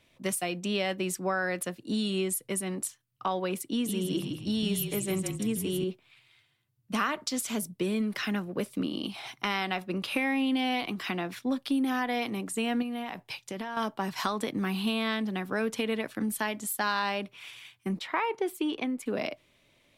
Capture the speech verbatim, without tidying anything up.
this idea, these words of ease isn't always easy. Easy, ease, ease isn't, isn't easy. easy. That just has been kind of with me. And I've been carrying it and kind of looking at it and examining it. I've picked it up. I've held it in my hand and I've rotated it from side to side and tried to see into it.